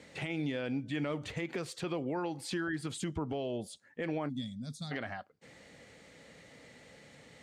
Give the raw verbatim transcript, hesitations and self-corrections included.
Tanya, you know, take us to the World Series of Super Bowls in one game. That's not going to happen.